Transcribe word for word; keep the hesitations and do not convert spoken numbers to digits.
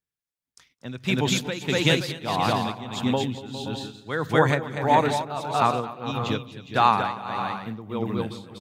And the people and the spake against, against God, God and against Moses, Moses. Wherefore have you brought us up out of Egypt to die in the wilderness?